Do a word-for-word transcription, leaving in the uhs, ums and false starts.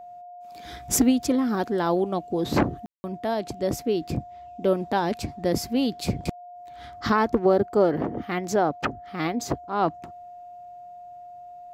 स्विचला हात लावू नकोस. Don't touch the switch. Don't touch the switch. हात वर कर. Hands up. Hands up.